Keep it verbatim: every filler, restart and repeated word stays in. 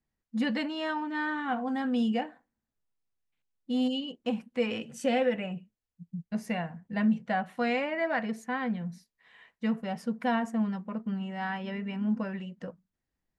Yo tenía una, una amiga y este, chévere, o sea, la amistad fue de varios años. Yo fui a su casa en una oportunidad, ella vivía en un pueblito.